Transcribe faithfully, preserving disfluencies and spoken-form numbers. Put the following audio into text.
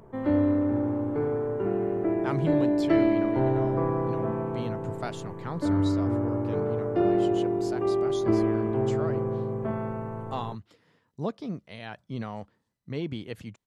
I'm human too, you know, even though, you know, being a professional counselor and stuff, working, you know, relationship and sex specialist here in Detroit. Um, looking at, you know, maybe if you